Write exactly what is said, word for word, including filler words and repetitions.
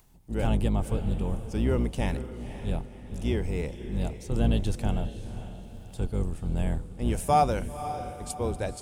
Right. Kind of get my foot in the door. So you're a mechanic. Yeah. Gearhead. Yeah. So then it just kind of took over from there. And your father exposed that